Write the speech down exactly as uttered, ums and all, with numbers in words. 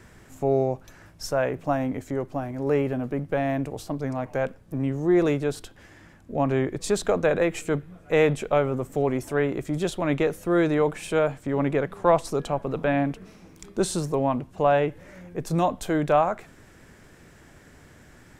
For, say, playing, if you're playing a lead in a big band or something like that, and you really just want to, it's just got that extra edge over the forty-three. If you just want to get through the orchestra, if you want to get across the top of the band, this is the one to play. It's not too dark.